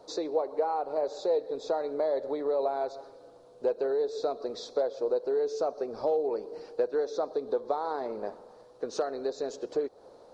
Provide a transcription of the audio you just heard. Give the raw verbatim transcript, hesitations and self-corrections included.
see what God has said concerning marriage, we realize that there is something special, that there is something holy, that there is something divine concerning this institution.